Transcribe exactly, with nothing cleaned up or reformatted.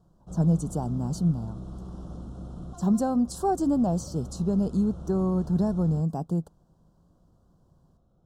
전해지지 않나 싶네요. 점점 추워지는 날씨, 주변의 이웃도 돌아보는 따뜻